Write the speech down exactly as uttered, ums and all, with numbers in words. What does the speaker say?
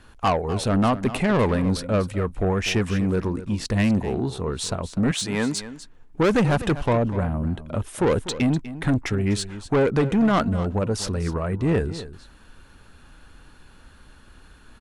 Ours are not the carolings of your poor shivering little East Angles or South Mercians, where they have to plod round afoot in countries where they do not know what a sleigh ride is.